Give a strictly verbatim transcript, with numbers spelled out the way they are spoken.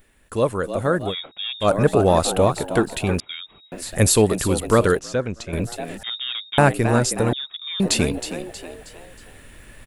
Glover at the hardware bought Nippewa stock at thirteen cents and sold it to his brother at seventeen, back in less than nineteen.